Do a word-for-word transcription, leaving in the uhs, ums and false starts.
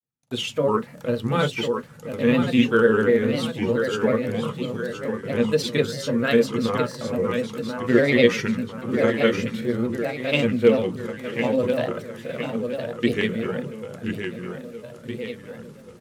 distort as much and then deeper and this gives some nice variation variation to and build all of that behavior behavior behavior